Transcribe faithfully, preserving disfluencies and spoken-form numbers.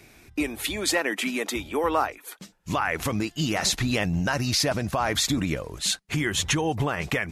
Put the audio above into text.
Infuse energy into your life. Live from the E S P N ninety-seven point five studios, here's Joel Blank and